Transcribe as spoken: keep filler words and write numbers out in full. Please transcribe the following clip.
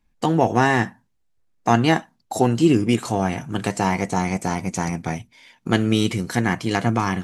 ต้องบอกว่าตอนเนี้ยคนที่ถือบิตคอยอ่ะมันกระจายกระจายกระจายกระจายกันไปมันมีถึงขนาดที่รัฐบาล